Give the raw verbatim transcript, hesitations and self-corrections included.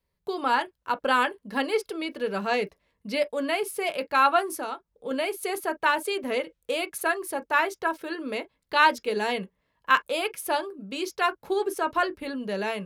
कुमार आ प्राण घनिष्ठ मित्र रहथि, जे उन्नैस सए एकावन सँ उन्नैस सए सत्तासी धरि एक सङ्ग सत्ताईसटा फिल्ममे काज कयलनि आ एक सङ्ग बीसटा खूब सफल फिल्म देलनि।